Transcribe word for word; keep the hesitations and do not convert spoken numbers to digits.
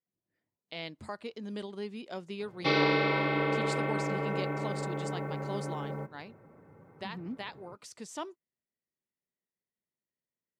and park it in the middle of the, of the arena. Teach the horse that he can get close to it, just like my clothesline, right? That mm-hmm. that works because some